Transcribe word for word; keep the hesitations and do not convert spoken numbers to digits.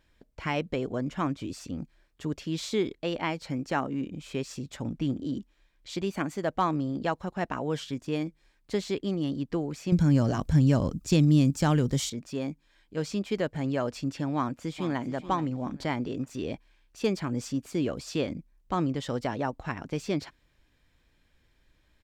台北文创举行，主题是 A I 成教育，学习重定义。实体场次的报名要快快把握时间，这是一年一度新朋友老朋友见面交流的时间。有兴趣的朋友请前往资讯栏的报名网站连结。现场的席次有限，报名的手脚要快哦，在现场